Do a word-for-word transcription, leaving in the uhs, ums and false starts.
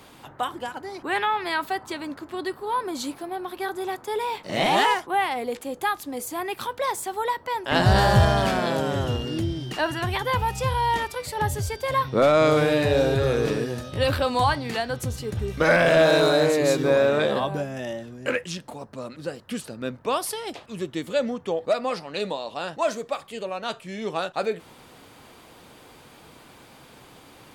Pas regardé? Ouais, non, mais en fait, il y avait une coupure de courant, mais j'ai quand même regardé la télé. Eh? Ouais, elle était éteinte, mais c'est un écran plat, ça vaut la peine. Ah. Euh, vous avez regardé avant-hier euh, le truc sur la société, là? Ouais, ouais, euh... Il est vraiment annulé à notre société. Bah ouais, ouais, c'est sûr. Bah ouais. Ah bah ouais. Eh ben, j'y crois pas. Vous avez tous la même pensée. Vous êtes des vrais moutons. Bah moi, j'en ai marre, hein. Moi, je veux partir dans la nature, hein, avec...